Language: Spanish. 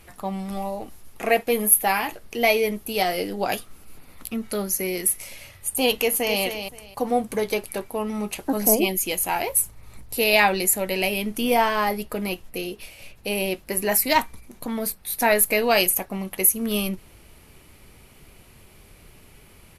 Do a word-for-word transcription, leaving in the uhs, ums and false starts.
como repensar la identidad de Dwight. Entonces tiene que ser como un proyecto con mucha conciencia, okay. ¿sabes? Que hable sobre la identidad y conecte eh, pues la ciudad. Como sabes que Dwight está como en crecimiento.